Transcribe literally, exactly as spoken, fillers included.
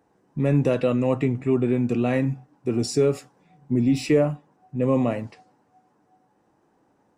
Men that are not included in the line, the reserve, militia, never mind.